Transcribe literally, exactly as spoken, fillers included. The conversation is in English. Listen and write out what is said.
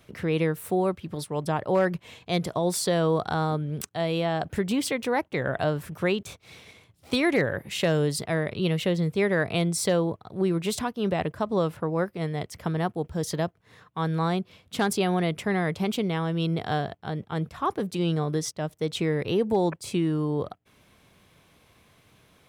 creator for peoples world dot org, and also um, a uh, producer-director of great theater shows, or, you know, shows in theater. And so we were just talking about a couple of her work, and that's coming up. We'll post it up online. Chauncey, I want to turn our attention now. I mean, uh, on, on top of doing all this stuff, that you're able to